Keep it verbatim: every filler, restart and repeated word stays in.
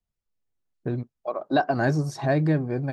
فيلم ورا. لا انا عايز حاجه بما